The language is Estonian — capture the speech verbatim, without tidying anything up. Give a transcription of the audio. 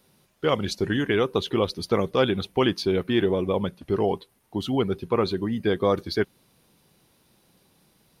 Peaminister Jüri Ratas külastas täna Tallinnas Politsei- ja Piirivalveameti bürood, kus uuendati parasjagu I D-kaardi sertifikaati.